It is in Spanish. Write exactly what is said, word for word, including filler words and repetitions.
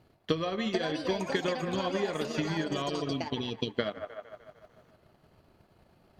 Todavía, Todavía el Conqueror no había recibido la orden para atacar.